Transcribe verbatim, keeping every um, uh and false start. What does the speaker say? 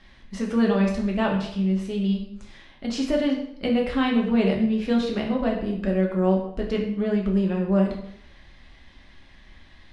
Missus Illinois told me that when she came to see me, and she said it in a kind of way that made me feel she might hope I'd be a better girl, but didn't really believe I would.